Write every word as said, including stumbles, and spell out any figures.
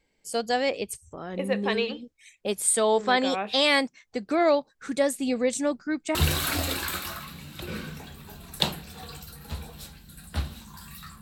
episodes of it. It's funny. Is it funny? It's so oh funny. And the girl who does the original group chat.